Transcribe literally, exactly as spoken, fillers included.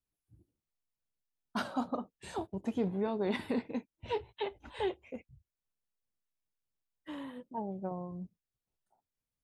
어떻게 무역을. 아이고.